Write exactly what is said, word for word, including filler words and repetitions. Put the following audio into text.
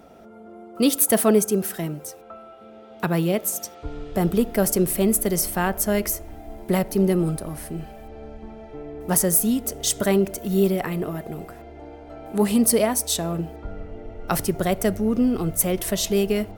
Nichts davon ist ihm fremd. Aber jetzt, beim Blick aus dem Fenster des Fahrzeugs, bleibt ihm der Mund offen. Was er sieht, sprengt jede Einordnung. Wohin zuerst schauen? Auf die Bretterbuden und Zeltverschläge